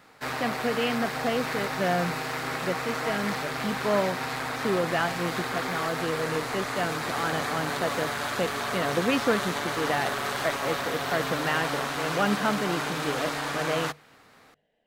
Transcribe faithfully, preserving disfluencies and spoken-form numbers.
And put in the place the the systems, the people to evaluate the technology of the new systems on a, on such a quick, you know, the resources to do that, it's, it's hard to imagine. I mean, one company can do it when they